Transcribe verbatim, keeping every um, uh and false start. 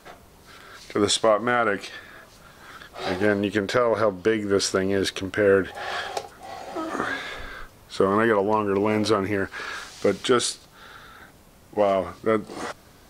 to the Spotmatic. Again, you can tell how big this thing is compared. So, and I got a longer lens on here, but just wow, that